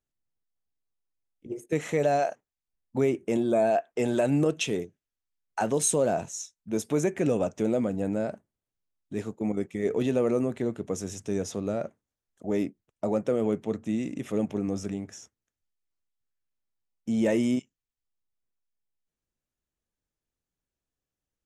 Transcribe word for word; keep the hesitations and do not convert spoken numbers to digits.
Y este Jera, güey, en la, en la noche, a dos horas, después de que lo bateó en la mañana, le dijo como de que, oye, la verdad no quiero que pases este día sola, güey, aguántame, voy por ti, y fueron por unos drinks. Y ahí,